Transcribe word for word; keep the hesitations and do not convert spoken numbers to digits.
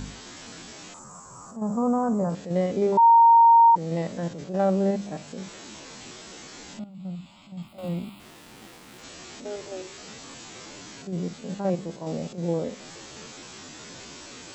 東南アジアってね、ユーっていうね、なんかグラムでしたし。うんうん。うん。いいですね。タイとかもすごい。